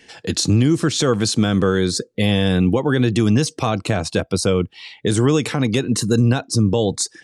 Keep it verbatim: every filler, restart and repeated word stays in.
It's new for service members. And what we're going to do in this podcast episode is really kind of get into the nuts and bolts